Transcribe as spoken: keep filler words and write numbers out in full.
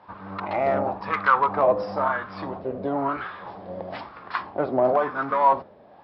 And we'll take a look outside, see what they're doing. There's my lightning dog.